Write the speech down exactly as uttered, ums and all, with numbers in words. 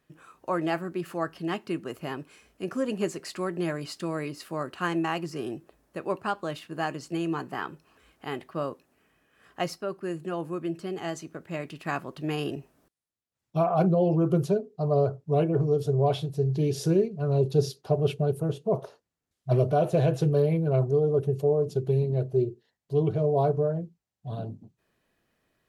or never before connected with him, including his extraordinary stories for Time magazine that were published without his name on them, end quote. I spoke with Noel Rubington as he prepared to travel to Maine. Uh, I'm Noel Rubington. I'm a writer who lives in Washington, D C, and I just published my first book. I'm about to head to Maine, and I'm really looking forward to being at the Blue Hill Library on